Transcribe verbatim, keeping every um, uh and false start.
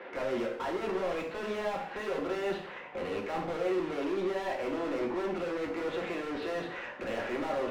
Cabello. Ayer nueva victoria cero tres en el campo del Melilla en un encuentro en el que los ejidenses reafirmaron